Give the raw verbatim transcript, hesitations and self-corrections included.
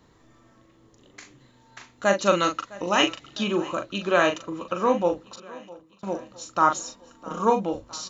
Котенок лайк Кирюха играет в Roblox Stars. Roblox.